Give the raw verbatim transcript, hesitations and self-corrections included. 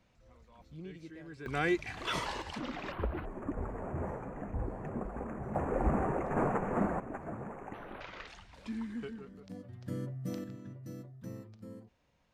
That was awesome. You need Big to get streamers down. At night. Dude.